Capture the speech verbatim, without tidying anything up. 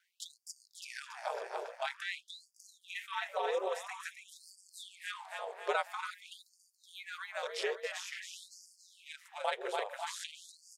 Like, they, you know, I thought I always think that these, you know, but I found, you know, legit issues with Microsoft.